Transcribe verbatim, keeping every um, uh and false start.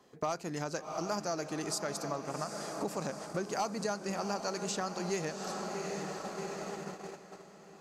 पाक है, लिहाजा अल्लाह ताला के लिए इसका इस्तेमाल करना कुफ्र है। बल्कि आप भी जानते हैं अल्लाह ताला की शान तो ये है